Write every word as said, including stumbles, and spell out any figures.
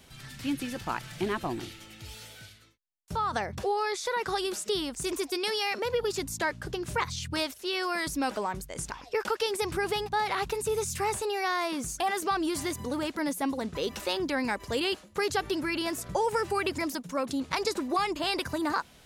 T N Cs apply. In-app only. Father, or should I call you Steve? Since it's a new year, maybe we should start cooking fresh with fewer smoke alarms this time. Your cooking's improving, but I can see the stress in your eyes. Anna's mom used this Blue Apron assemble and bake thing during our playdate. Pre-chopped ingredients, over forty grams of protein, and just one pan to clean up.